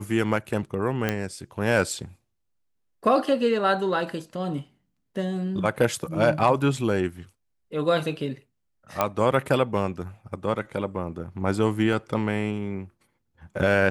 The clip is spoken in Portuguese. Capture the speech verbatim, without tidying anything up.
via My Chemical Romance, conhece? Qual que é aquele lá do Like a Stone? Tan, Lá que a histó- é tan. Audioslave. Eu gosto daquele. Adoro aquela banda, adoro aquela banda. Mas eu via também